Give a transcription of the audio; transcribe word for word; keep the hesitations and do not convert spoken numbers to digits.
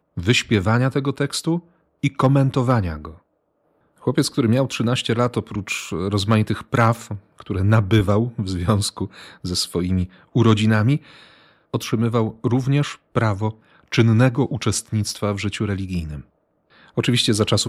wyśpiewania tego tekstu i komentowania go. Chłopiec, który miał trzynaście lat, oprócz rozmaitych praw, które nabywał w związku ze swoimi urodzinami, otrzymywał również prawo czynnego uczestnictwa w życiu religijnym. Oczywiście za czasów